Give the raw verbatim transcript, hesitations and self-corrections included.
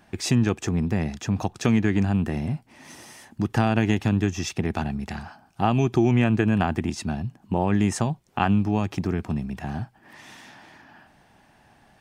백신 접종인데 좀 걱정이 되긴 한데 무탈하게 견뎌주시기를 바랍니다. 아무 도움이 안 되는 아들이지만 멀리서 안부와 기도를 보냅니다.